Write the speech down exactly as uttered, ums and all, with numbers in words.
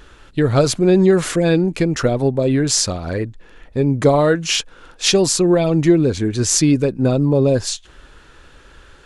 Your husband and your friend can travel by your side, and guards shall surround your litter to see that none molest